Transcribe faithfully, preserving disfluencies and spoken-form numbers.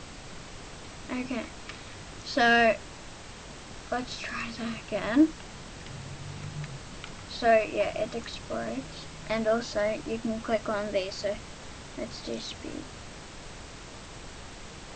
Okay, so let's try that again. So yeah, it explodes, and also you can click on these. So let's do speed.